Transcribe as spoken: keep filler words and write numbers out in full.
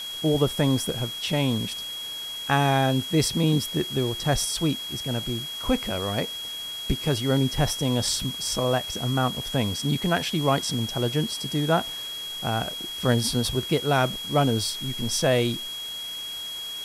all the things that have changed. And this means that your test suite is going to be quicker, right? Because you're only testing a select amount of things. And you can actually write some intelligence to do that. Uh, for instance, with GitLab runners, you can say,